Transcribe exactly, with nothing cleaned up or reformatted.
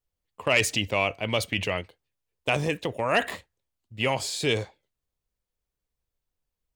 Christ, he thought, I must be drunk. Does it work? Bien sûr.